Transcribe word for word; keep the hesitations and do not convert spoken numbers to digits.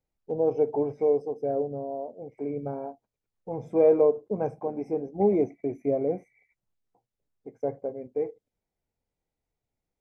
unos recursos, o sea, uno, un clima, un suelo, unas condiciones muy especiales, exactamente.